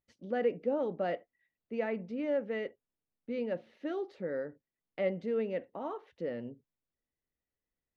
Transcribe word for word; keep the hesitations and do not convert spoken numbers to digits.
let it go. But the idea of it being a filter and doing it often